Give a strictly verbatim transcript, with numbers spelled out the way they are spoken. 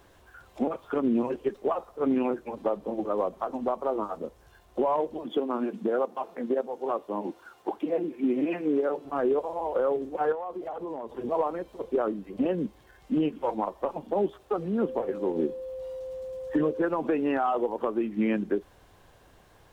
Quantos caminhões, porque quatro caminhões montados no Gravatar não dá para nada. Qual o funcionamento dela para atender a população? Porque a higiene é o maior, é o maior aliado nosso. O isolamento social, higiene e informação são os caminhos para resolver. Se você não tem nem água para fazer higiene,